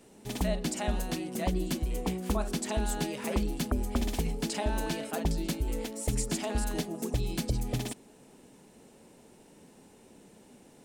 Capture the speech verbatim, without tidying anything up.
Third time we daddy, fourth times we hide, fifth time we hard, six times go